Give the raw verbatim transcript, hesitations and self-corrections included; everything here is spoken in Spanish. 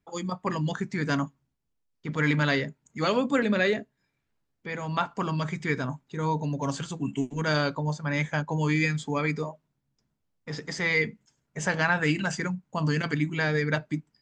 voy más por los monjes tibetanos que por el Himalaya. Igual voy por el Himalaya, pero más por los monjes tibetanos. Quiero como conocer su cultura, cómo se manejan, cómo viven, su hábito. Ese, ese- esas ganas de ir nacieron cuando vi una película de Brad Pitt